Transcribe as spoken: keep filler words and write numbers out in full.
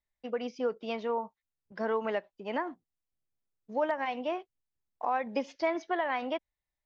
बड़ी सी होती हैं जो घरों में लगती है ना, वो लगाएंगे। और डिस्टेंस पे लगाएंगे